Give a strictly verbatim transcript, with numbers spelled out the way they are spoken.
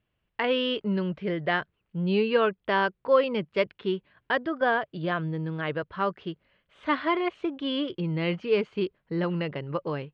ꯑꯩ ꯅꯨꯡꯊꯤꯜꯗ ꯅ꯭ꯌꯨ ꯌꯣꯔꯛꯇ ꯀꯣꯏꯅ ꯆꯠꯈꯤ ꯑꯗꯨꯒ ꯌꯥꯝꯅ ꯅꯨꯡꯉꯥꯏꯕ ꯐꯥꯎꯈꯤ꯫ ꯁꯍꯔ ꯑꯁꯤꯒꯤ ꯏꯅꯔꯖꯤ ꯑꯁꯤ ꯂꯧꯅꯒꯟꯕ ꯑꯣꯏ꯫